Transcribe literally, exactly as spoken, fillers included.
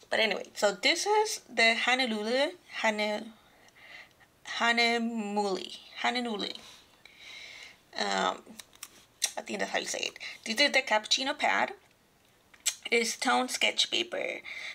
But anyway, so this is the Honolulu, Hane, Hanemuli, Honolulu. Um, I think that's how you say it. This is the cappuccino pad. It's toned sketch paper.